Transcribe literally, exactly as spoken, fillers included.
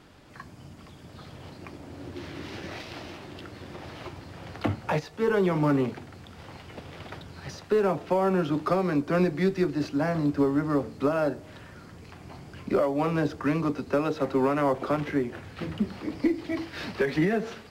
I spit on your money. I spit on foreigners who come and turn the beauty of this land into a river of blood. You are one less gringo to tell us how to run our country. There she is.